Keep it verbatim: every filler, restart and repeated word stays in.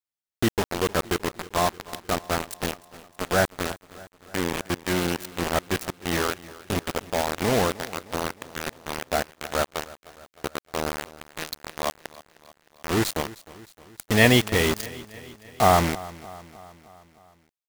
In any case, um,